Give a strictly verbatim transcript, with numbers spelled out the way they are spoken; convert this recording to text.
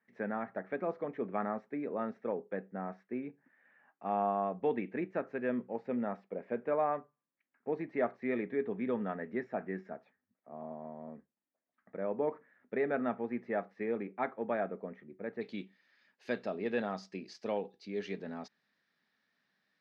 cenách, tak Vettel skončil dvanásty, Lance Stroll pätnásty. A body tridsaťsedem osemnásť pre Vettela. Pozícia v cieli, tu je to vyrovnané desať desať pre oboch. Priemerná pozícia v cieli, ak obaja dokončili preteky. Vettel jedenásty, Stroll tiež jedenásty.